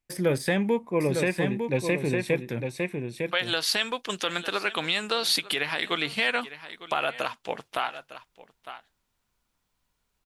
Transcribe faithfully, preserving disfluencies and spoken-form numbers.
Los Zenbook o los Los Zephyr, Zenbook los o los Zephyrus, Zephyr, ¿cierto? los Zephyrus, Pues ¿cierto? los Zenbook puntualmente los recomiendo si quieres algo ligero para transportar.